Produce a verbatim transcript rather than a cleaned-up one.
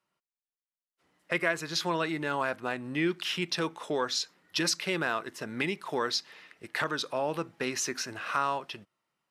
Hey guys, I just want to let you know I have my new keto course just came out. It's a mini course. It covers all the basics and how to